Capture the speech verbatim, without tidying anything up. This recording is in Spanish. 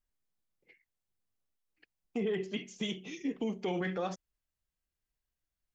Sí, sí, justo me estaba